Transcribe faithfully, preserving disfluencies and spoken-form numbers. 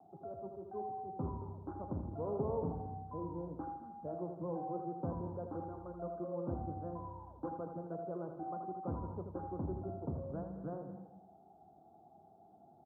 Wow, wow, vem, vem, pega o flow, você tá ligado na mano que o moleque vem. Tô fazendo aquela rima que corta seu pescoço tipo vem, vem.